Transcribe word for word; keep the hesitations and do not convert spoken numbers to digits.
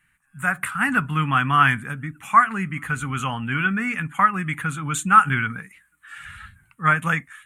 that kind of blew my mind, partly because it was all new to me and partly because it was not new to me, right? Like